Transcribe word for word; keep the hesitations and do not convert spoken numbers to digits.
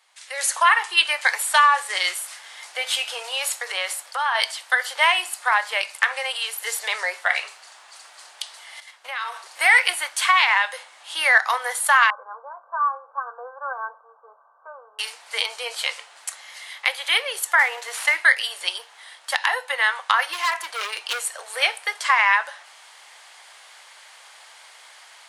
There's quite a few different sizes that you can use for this, but for today's project, I'm going to use this memory frame. Now, there is a tab here on the side, and I'm going to try and kind of move it around so you can see the indentation. And to do these frames is super easy. To open them, all you have to do is lift the tab